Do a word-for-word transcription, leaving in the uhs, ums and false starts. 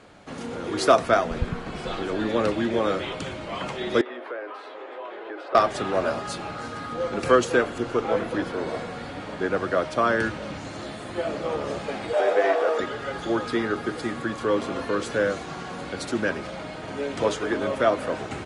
uh, we stop fouling. You know, we want to we want to play defense, get stops and runouts. In the first half, we put one free throw up. They never got tired. They made, I think, fourteen or fifteen free throws in the first half. That's too many. Plus, we're getting in foul trouble.